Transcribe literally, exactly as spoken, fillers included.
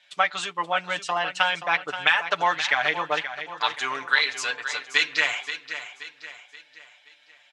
Michael Zuber, one red cell at a time, back with Matt, the mortgage guy. How you doing, buddy? I'm doing great. It's a, it's a big day. Big day. Big day.